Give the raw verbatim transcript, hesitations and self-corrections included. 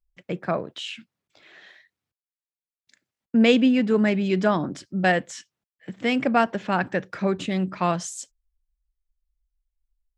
a coach. Maybe you do, maybe you don't, but think about the fact that coaching costs